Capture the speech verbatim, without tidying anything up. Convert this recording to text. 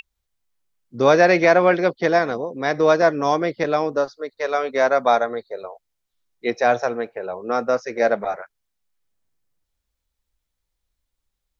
दो हज़ार ग्यारह वर्ल्ड कप खेला है ना वो। मैं दो हज़ार नौ में खेला हूँ, दस में खेला हूँ, ग्यारह बारह में खेला हूँ। ये चार साल में खेला हूँ, नौ दस ग्यारह बारह।